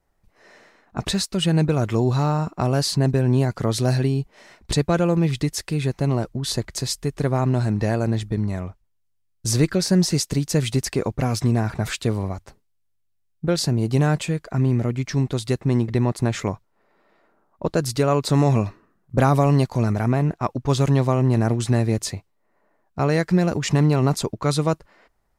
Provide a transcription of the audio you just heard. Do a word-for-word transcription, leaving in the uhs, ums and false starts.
A přestože nebyla dlouhá a les nebyl nijak rozlehlý, připadalo mi vždycky, že tenhle úsek cesty trvá mnohem déle, než by měl. Zvykl jsem si strýce vždycky o prázdninách navštěvovat. Byl jsem jedináček a mým rodičům to s dětmi nikdy moc nešlo. Otec dělal, co mohl. Brával mě kolem ramen a upozorňoval mě na různé věci. Ale jakmile už neměl na co ukazovat,